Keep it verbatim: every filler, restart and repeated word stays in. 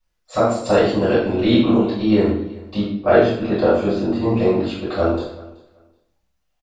Satzzeichen retten Leben und Ehen. Die Beispiele dafür sind hinlänglich bekannt.